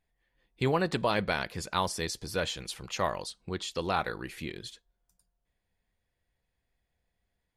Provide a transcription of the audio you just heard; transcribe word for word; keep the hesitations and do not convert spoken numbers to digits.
He wanted to buy back his Alsace possessions from Charles, which the latter refused.